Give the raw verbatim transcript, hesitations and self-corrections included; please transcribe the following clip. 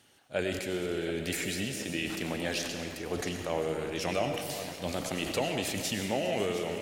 avec euh, des fusils. C'est des témoignages qui ont été recueillis par euh, les gendarmes dans un premier temps, mais effectivement, euh,